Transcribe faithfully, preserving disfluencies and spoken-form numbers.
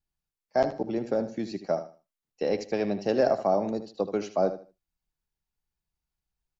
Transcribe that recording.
Kein Problem für einen Physiker, der experimentelle Erfahrungen mit Doppelspalten